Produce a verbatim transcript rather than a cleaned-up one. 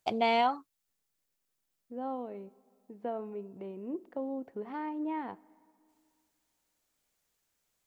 Bạn nào? Rồi, giờ mình đến câu thứ hai nha.